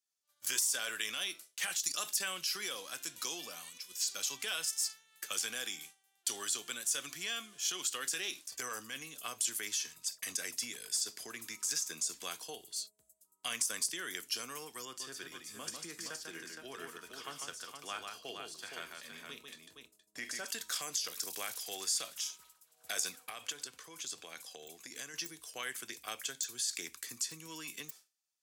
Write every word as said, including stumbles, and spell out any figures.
This Saturday night, catch the Uptown Trio at the Go Lounge with special guests, Cousin Eddie. Doors open at seven p.m., show starts at eight. There are many observations and ideas supporting the existence of black holes. Einstein's theory of general relativity, relativity must be accepted in order for the concept of black holes to have any weight. The accepted construct of a black hole is such. As an object approaches a black hole, the energy required for the object to escape continually increases.